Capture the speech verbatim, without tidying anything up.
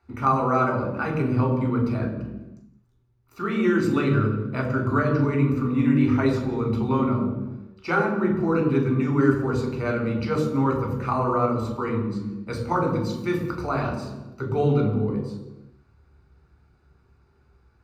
in Colorado, and I can help you attend. Three years later, after graduating from Unity High School in Tolono, John reported to the new Air Force Academy just north of Colorado Springs as part of its fifth class, the Golden Boys.